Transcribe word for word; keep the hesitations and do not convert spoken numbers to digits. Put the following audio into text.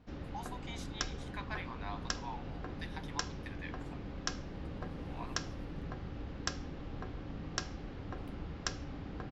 放送禁止に引っかかるような言葉をもう本当に吐きまくってるというかさ、もうあの